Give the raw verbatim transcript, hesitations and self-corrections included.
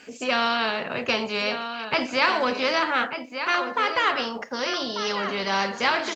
行，我感觉，哎，只要我觉得哈，哎，只要他画大饼可以，我觉得只要是